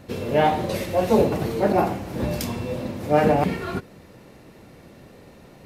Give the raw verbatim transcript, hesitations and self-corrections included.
Ya, langsung, kan nggak? Nggak ada.